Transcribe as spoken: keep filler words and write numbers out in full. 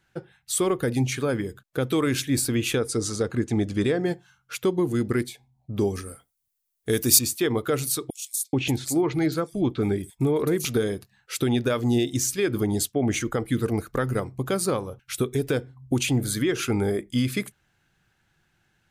сорок один человек, которые шли совещаться за закрытыми дверями, чтобы выбрать Дожа. Эта система кажется очень сложной и запутанной, но Рэй убеждает, что недавнее исследование с помощью компьютерных программ показало, что это очень взвешенная и эффективная